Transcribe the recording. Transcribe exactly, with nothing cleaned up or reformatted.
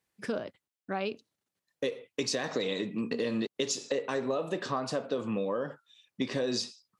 could, right? It, exactly. And it's, it, I love the concept of more because